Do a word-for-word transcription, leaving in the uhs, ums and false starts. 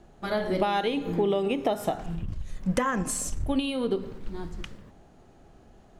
ಬಾರಿ ಕೂಲೋಂಗಿ ತಸ. ಡ್ಯಾನ್ಸ್ ಕುಣಿಯುವುದು.